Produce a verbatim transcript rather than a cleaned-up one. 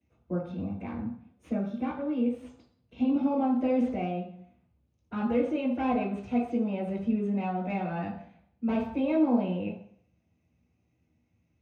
working again. So he got released, came home on Thursday. On Thursday and Friday was texting me as if he was in Alabama. My family